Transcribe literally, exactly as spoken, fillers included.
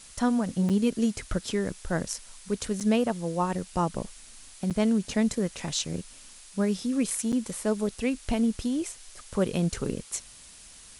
Tom went immediately to procure a purse, which was made of a water bubble, and then returned to the treasury, where he received a silver three-penny piece to put into it.